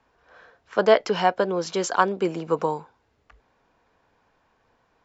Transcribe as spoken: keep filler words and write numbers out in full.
for that to happen was just unbelievable